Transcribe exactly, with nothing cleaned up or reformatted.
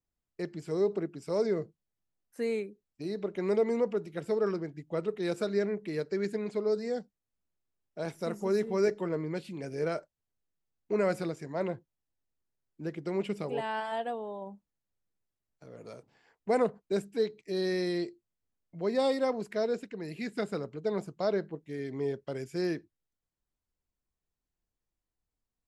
episodio por episodio. Sí. Sí, porque no es lo mismo platicar sobre los veinticuatro que ya salieron, que ya te viste en un solo día, a estar sí, jode sí, y jode sí. con la misma chingadera una vez a la semana. Le quitó mucho sabor. Claro. La verdad. Bueno, este, eh, voy a ir a buscar ese que me dijiste, hasta la plata no se pare, porque me parece